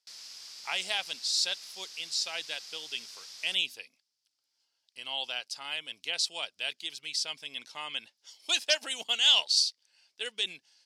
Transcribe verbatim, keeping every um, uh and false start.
I haven't set foot inside that building for anything in all that time, and guess what? That gives me something in common with everyone else. There have been